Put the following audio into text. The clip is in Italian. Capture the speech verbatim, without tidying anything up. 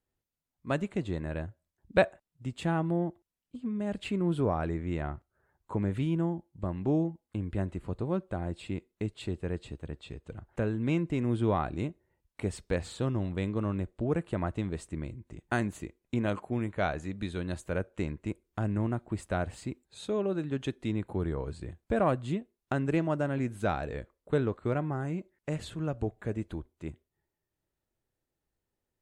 Ma di che genere? Beh, diciamo in merci inusuali, via, come vino, bambù, impianti fotovoltaici, eccetera, eccetera, eccetera. Talmente inusuali che spesso non vengono neppure chiamati investimenti. Anzi, in alcuni casi bisogna stare attenti a non acquistarsi solo degli oggettini curiosi. Per oggi andremo ad analizzare quello che oramai è sulla bocca di tutti.